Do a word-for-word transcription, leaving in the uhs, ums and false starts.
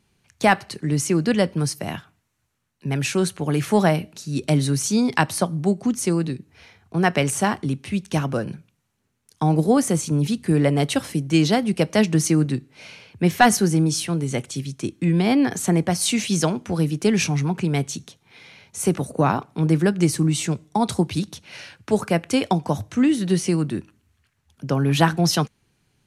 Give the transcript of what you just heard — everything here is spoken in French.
captent le C O deux de l'atmosphère. Même chose pour les forêts, qui, elles aussi, absorbent beaucoup de C O deux. On appelle ça les puits de carbone. En gros, ça signifie que la nature fait déjà du captage de C O deux. Mais face aux émissions des activités humaines, ça n'est pas suffisant pour éviter le changement climatique. C'est pourquoi on développe des solutions anthropiques pour capter encore plus de C O deux. Dans le jargon scientifique,